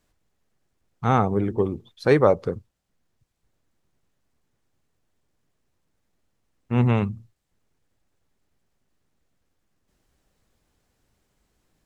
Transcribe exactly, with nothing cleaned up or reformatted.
हाँ बिल्कुल सही बात है। हम्म हम्म।